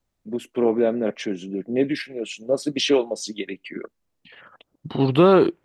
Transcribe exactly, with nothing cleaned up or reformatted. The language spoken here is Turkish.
bu problemler çözülür? Ne düşünüyorsun? Nasıl bir şey olması gerekiyor? Burada